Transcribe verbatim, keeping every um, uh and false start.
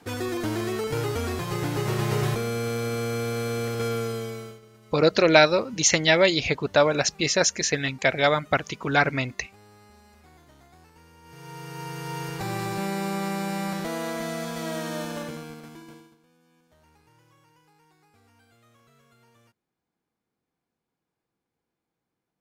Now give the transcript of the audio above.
Por otro lado, diseñaba y ejecutaba las piezas que se le encargaban particularmente.